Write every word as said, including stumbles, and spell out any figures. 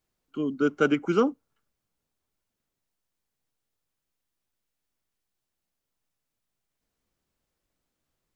Toi, T'as des cousins?